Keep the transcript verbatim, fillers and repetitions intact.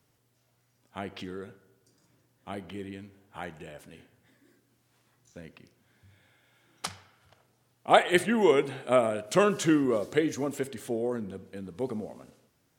Hi, Kira. Hi, Gideon. Hi, Daphne. Thank you. All right, if you would, uh, turn to uh, page one fifty-four in the, in the Book of Mormon.